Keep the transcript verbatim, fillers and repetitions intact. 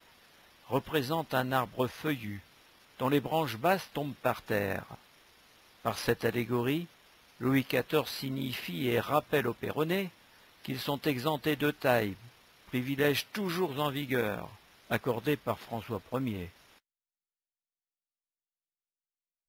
représente un arbre feuillu, dont les branches basses tombent par terre. Par cette allégorie, Louis quatorze signifie et rappelle aux Péronnais qu'ils sont exemptés de taille, privilège toujours en vigueur, accordé par François premier.